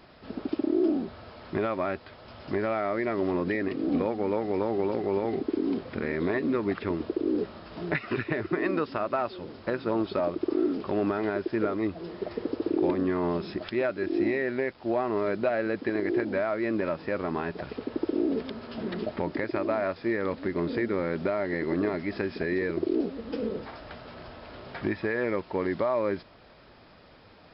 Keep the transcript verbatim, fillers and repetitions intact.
Mira para esto. Mira la gavina como lo tiene. Loco, loco, loco, loco, loco. Tremendo pichón. Tremendo satazo. Eso es un sato. ¿Cómo me van a decir a mí? Coño, si, fíjate, si él es cubano de verdad, él tiene que ser de allá bien de la Sierra Maestra. Porque esa talla así de los piconcitos, de verdad, que coño, aquí se se dieron. Dice él, los colipados.